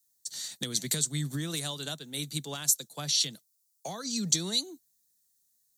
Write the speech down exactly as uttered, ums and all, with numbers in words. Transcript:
And it was because we really held it up and made people ask the question, are you doing